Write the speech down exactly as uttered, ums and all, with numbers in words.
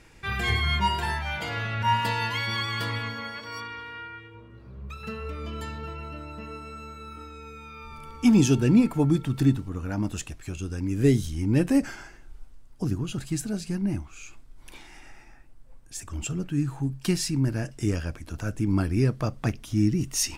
Είναι η ζωντανή εκπομπή του τρίτου προγράμματος και πιο ζωντανή δεν γίνεται. Οδηγός ορχήστρας για νέους. Στην κονσόλα του ήχου και σήμερα η αγαπητότατη Μαρία Παπακυρίτσι.